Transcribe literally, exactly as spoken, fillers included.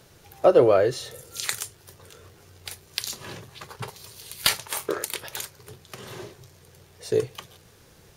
Otherwise, see,